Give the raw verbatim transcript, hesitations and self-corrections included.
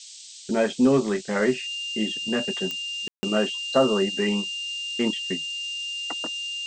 The most northerly parish is Mapperton, with the most southerly being Henstridge.